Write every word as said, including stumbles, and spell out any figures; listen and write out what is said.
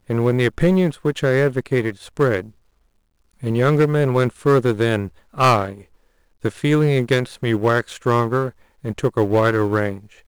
And when the opinions which I advocated spread, and younger men went further than I, the feeling against me waxed stronger and took a wider range.